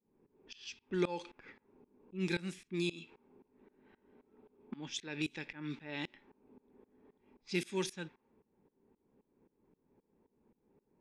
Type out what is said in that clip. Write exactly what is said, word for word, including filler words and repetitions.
Splok in gran sni. Mos la vita campè. Se forse